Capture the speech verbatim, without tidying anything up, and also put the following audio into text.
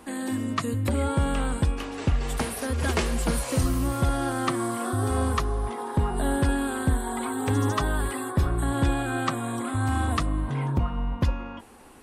Même que toi, je te souhaite la même chose que moi.